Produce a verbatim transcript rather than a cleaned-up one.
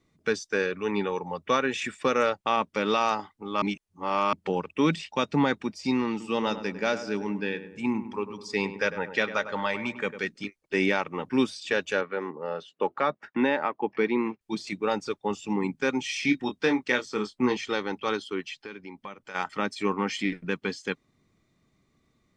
peste lunile următoare și fără a apela la importuri, cu atât mai puțin în zona de gaze, unde din producția internă, chiar dacă mai mică pe timp de iarnă, plus ceea ce avem uh, stocat, ne acoperim cu siguranță consumul intern și putem chiar să răspundem și la eventuale solicitări din partea fraților noștri de peste